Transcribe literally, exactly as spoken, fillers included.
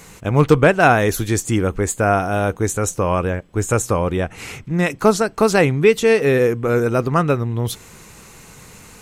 È molto bella e suggestiva questa, uh, questa storia. Questa storia. Cosa, cosa invece? Eh, la domanda non, non